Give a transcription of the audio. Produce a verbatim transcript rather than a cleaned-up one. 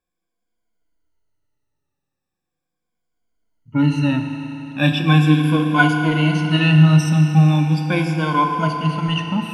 Pois é. É que, mas ele falou que a experiência dele é em relação com alguns países da Europa, mas principalmente com a